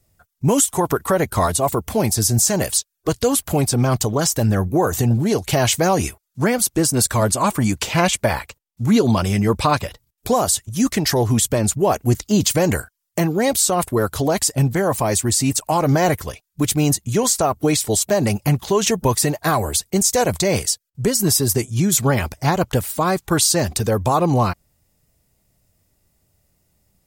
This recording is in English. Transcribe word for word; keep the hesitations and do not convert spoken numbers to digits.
Most corporate credit cards offer points as incentives, but those points amount to less than their worth in real cash value. Ramps Business Cards offer you cash back, real money in your pocket. Plus, you control who spends what with each vendor. And Ramps software collects and verifies receipts automatically, which means you'll stop wasteful spending and close your books in hours instead of days. Businesses that use Ramp add up to five percent to their bottom line.